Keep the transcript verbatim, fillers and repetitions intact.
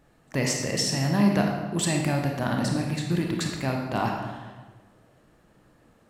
testeissä. Ja näitä usein käytetään, esimerkiksi yritykset käyttää